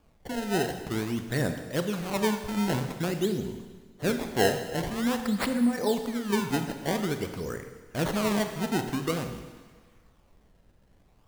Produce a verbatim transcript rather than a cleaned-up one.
Farewell, to repent every knowledge and my doom. Henceforth I shall not consider my oath of allegiance obligatory, as I have hitherto done.